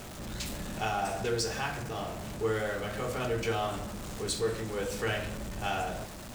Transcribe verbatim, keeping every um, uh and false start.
uh, there was a hackathon where my co-founder John was working with Frank uh,